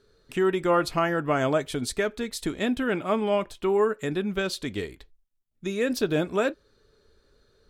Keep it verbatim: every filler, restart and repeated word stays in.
Security guards hired by election skeptics to enter an unlocked door and investigate. The incident led